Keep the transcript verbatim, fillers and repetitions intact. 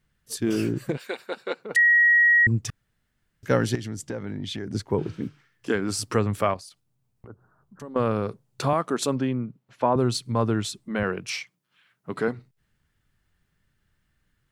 to conversation with Stefan, and he shared this quote with me. Okay, this is President Faust. From a talk or something, Father's Mother's Marriage. Okay?